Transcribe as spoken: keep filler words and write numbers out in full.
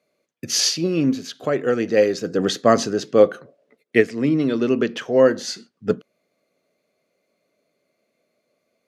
it seems it's quite early days that the response to this book is leaning a little bit towards the